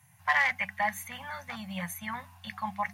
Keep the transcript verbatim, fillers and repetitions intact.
para detectar signos de ideación y comportamiento